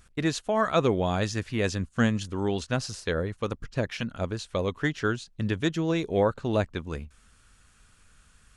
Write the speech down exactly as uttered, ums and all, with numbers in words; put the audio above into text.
It is far otherwise if he has infringed the rules necessary for the protection of his fellow creatures, individually or collectively.